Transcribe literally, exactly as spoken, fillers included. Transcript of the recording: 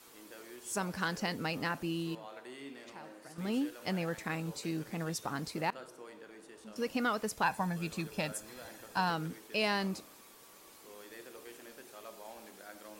some content might not be child-friendly, and they were trying to kind of respond to that. So they came out with this platform of YouTube Kids. Um, and